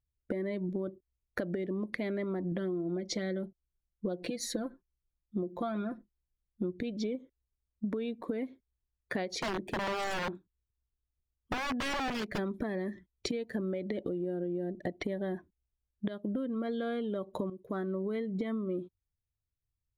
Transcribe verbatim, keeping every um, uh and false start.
bene but kabedo mukene madongo macalo Wakiso, Mukono, Mpigi, Buikwe kacel ki Moro. Mon dano ma i Kampala tye ka medde oyotoyot atika dok dud ma loyo lok kom kwano wel jami